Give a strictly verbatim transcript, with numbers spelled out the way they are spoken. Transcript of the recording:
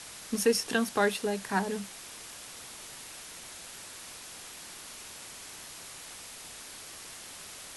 Não sei se o transporte lá é caro.